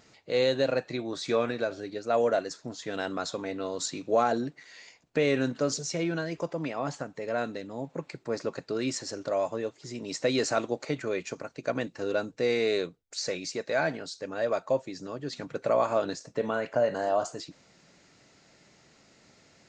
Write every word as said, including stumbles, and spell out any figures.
eh, de retribución y las leyes laborales funcionan más o menos igual. Pero entonces sí hay una dicotomía bastante grande, ¿no? Porque pues lo que tú dices, el trabajo de oficinista, y es algo que yo he hecho prácticamente durante seis, siete años, tema de back office, ¿no? Yo siempre he trabajado en este tema de cadena de abastecimiento